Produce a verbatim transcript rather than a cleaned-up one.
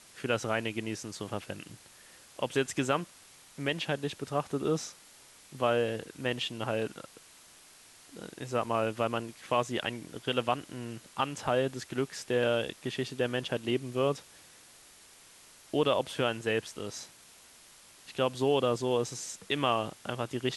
für das reine Genießen zu verwenden. Ob es jetzt gesamtmenschheitlich betrachtet ist, weil Menschen halt, ich sag mal, weil man quasi einen relevanten Anteil des Glücks der Geschichte der Menschheit leben wird, oder ob es für einen selbst ist. Ich glaube, so oder so ist es immer einfach die richtige